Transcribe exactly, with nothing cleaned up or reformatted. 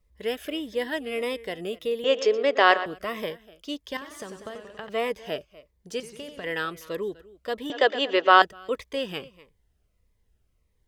Referee यह निर्णय करने के लिए जिम्मेदार होता है कि क्या संपर्क अवैध है, जिसके परिणामस्वरूप कभी कभी विवाद उठते हैं।